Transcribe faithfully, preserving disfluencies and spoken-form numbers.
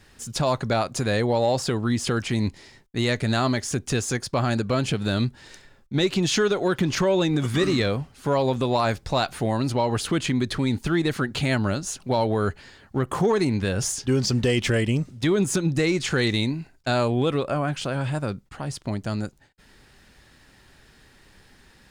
to talk about today, while also researching the economic statistics behind a bunch of them, making sure that we're controlling the video for all of the live platforms while we're switching between three different cameras while we're recording this. Doing some day trading. Doing some day trading. Uh, literally, oh, actually, I had a price point on that.